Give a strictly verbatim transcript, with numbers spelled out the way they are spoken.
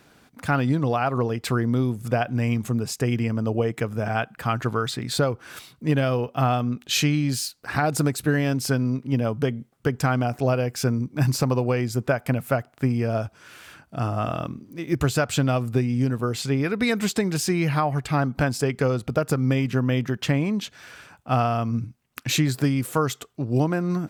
kind of unilaterally to remove that name from the stadium in the wake of that controversy. So, you know, um, she's had some experience in, you know, big, big time athletics and, and some of the ways that that can affect the, uh, um, the perception of the university. It'll be interesting to see how her time at Penn State goes, but that's a major, major change. Um, she's the first woman